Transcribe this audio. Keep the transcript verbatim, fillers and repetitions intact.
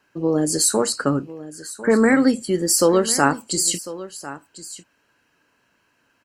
as a source code, primarily through the SolarSoft distribution.